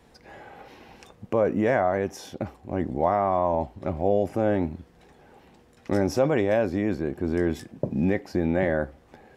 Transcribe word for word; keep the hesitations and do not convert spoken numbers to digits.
But yeah, it's like, wow, the whole thing. And somebody has used it because there's nicks in there.